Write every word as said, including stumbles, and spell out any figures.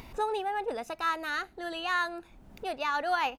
พรุ่งนี้ไม่วันหยุดราชการนะรู้หรือยังหยุดยาวด้วย